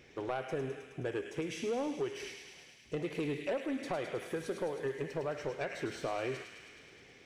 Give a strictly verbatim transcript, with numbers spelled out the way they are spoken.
The Latin meditatio, which indicated every type of physical or intellectual exercise,